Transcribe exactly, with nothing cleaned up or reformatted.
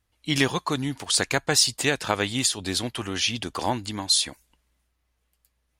Il est reconnu pour sa capacité à travailler sur des ontologies de grande dimension.